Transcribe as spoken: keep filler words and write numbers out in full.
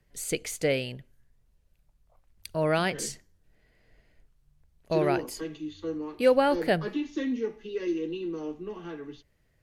sixteen. All right. Okay. All right. Thank you so much. You're welcome. Um, I did send your P A an email. I've not had a response.